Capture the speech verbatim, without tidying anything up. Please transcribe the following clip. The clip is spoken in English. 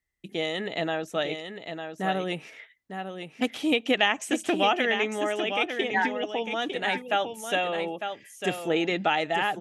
In and I was like in and I was Natalie, like, Natalie, I can't get access to water anymore. Like I can't do a whole month, and I felt so deflated by that.